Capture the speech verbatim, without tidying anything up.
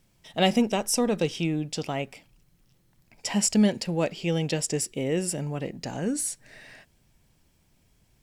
And I think that's sort of a huge, like, testament to what healing justice is and what it does.